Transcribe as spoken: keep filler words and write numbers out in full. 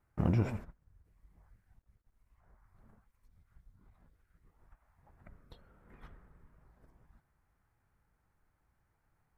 No, giusto.